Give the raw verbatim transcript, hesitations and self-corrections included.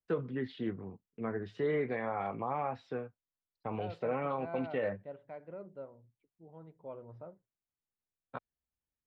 Seu objetivo? Emagrecer, ganhar massa, ficar Não, eu quero monstrão, como que ficar, é? quero ficar grandão, tipo o Ronnie Coleman, sabe?